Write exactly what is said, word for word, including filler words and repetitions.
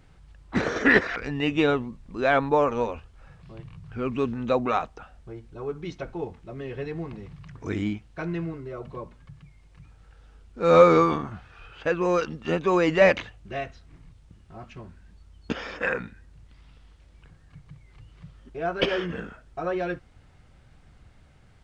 Niki Gambordor. Oui. Sur tot un taulat. Oui. L'heu vist acò, la mere de munde? Oui. Can de munde au cop? Uh, se tu, se tu vei det. Det? Ah, ciò. E ada ia, ada ia le